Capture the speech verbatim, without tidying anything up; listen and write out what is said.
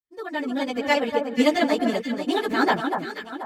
എന്തുകൊണ്ടാണ് നിങ്ങൾ എന്നെ തെറ്റായ വഴിക്ക് നിരന്തരം നയിക്കുന്നത്? നിങ്ങൾക്ക് ഭ്രാന്താണോ?